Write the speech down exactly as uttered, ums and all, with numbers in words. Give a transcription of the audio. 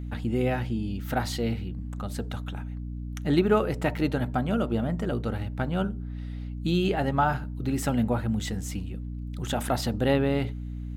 ideas y frases y conceptos clave. El libro está escrito en español, obviamente, el autor es español y además utiliza un lenguaje muy sencillo. Usa frases breves